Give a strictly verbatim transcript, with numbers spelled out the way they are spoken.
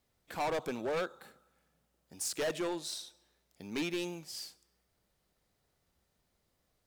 caught up in work and schedules and meetings